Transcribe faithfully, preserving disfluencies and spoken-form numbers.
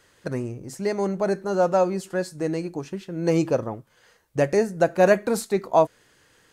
नहीं है, इसलिए मैं उन पर इतना ज्यादा अभी स्ट्रेस देने की कोशिश नहीं कर रहा हूँ। That is the characteristic of